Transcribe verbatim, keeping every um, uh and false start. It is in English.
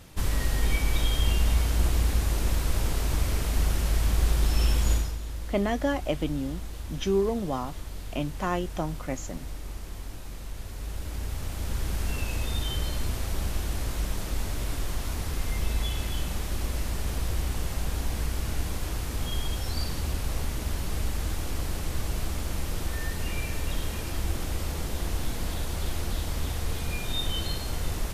Kanaga Avenue, Jurong Wharf, and Tai Tong Crescent.